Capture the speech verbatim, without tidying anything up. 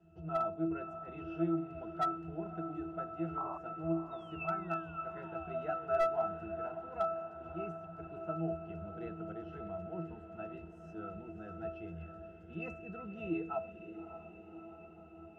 Нужно выбрать режим комфорта, будет поддерживаться ну, вот максимально какая-то приятная вам температура. Есть предустановки внутри этого режима, можно установить нужное значение. Есть и другие